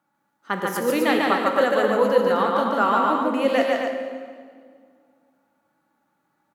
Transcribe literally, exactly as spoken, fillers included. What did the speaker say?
அந்த சூரியனாய் பக்கத்துல வரும்போது நாத்தம் தாங்க முடியல.